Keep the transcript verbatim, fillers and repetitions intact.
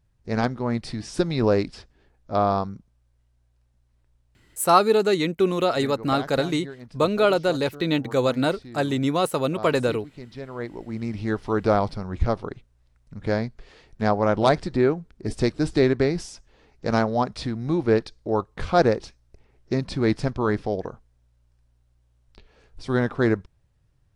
and I'm going to simulate um, ಸಾವಿರದ ಎಂಟುನೂರ ಐವತ್ನಾಲ್ಕರಲ್ಲಿ ಬಂಗಾಳದ ಲೆಫ್ಟಿನೆಂಟ್ ಗವರ್ನರ್ ಅಲ್ಲಿ ನಿವಾಸವನ್ನು ಪಡೆದರು. Okay? Now what I'd like to do is take this database and I want to move it or cut it into a temporary folder. So we're going to create a